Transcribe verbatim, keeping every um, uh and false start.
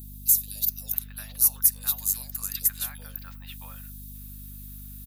Ist vielleicht auch, vielleicht auch genauso zu euch gesagt, dass sie das nicht wollen.